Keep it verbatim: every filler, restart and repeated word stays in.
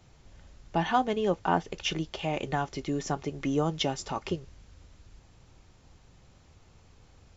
But how many of us actually care enough to do something beyond just talking?